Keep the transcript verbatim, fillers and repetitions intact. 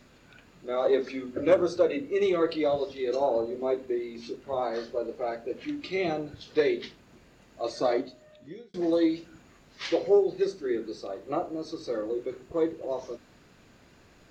Now, if you've never studied any archaeology at all, you might be surprised by the fact that you can date a site, usually the whole history of the site, not necessarily, but quite often